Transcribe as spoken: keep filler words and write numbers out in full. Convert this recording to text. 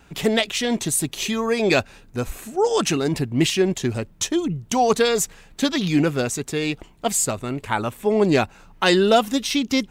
connection to securing uh, the fraudulent admission to her two daughters to the University of Southern California. I love that she did